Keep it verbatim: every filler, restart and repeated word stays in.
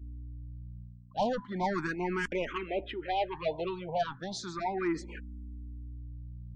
I hope you know that no matter how much you have or how little you have, this is always